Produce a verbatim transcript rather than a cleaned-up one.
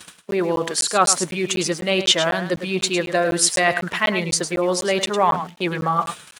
We will discuss the beauties of nature and the beauty of those fair companions of yours later on, he remarked.